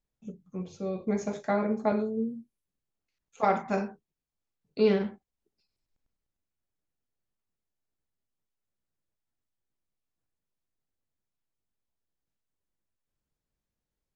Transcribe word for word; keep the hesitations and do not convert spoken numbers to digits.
Uma pessoa começa a ficar um bocado farta. Yeah.